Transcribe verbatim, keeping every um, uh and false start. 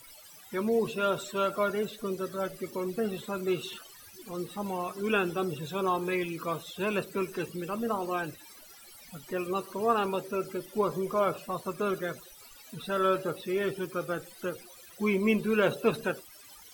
Ja muuseas kaheteistkümnenda peatüki kolmeteises salmis on sama ülendamise sõna meil kas selles tõlkes, mida mina loen, kel natuke vanemad tõlked, kuuekümne kaheksa aasta tõlge, seal öeldakse, Jeesus ütleb, et kui mind üles tõstet,